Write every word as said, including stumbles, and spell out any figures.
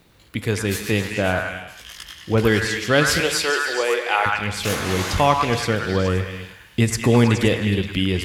because they think that whether it's dressing a certain way, acting a certain way, talking a certain way, it's going to get me to be as